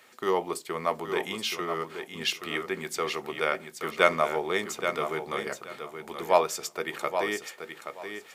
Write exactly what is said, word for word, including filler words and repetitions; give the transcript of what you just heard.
області вона буде іншою, ніж південь, і це вже буде Південна Волинь, це буде видно, як будувалися старі хати,